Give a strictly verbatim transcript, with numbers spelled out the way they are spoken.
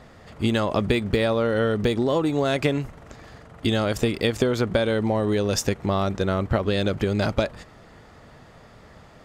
you know, a big baler or a big loading wagon. You know, if they if there was a better, more realistic mod, then I would probably end up doing that. But